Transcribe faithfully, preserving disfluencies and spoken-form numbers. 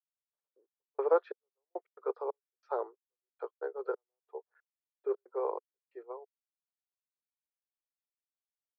Po powrocie do domu przygotował się sam do wieczornego dramatu, którego oczekiwał.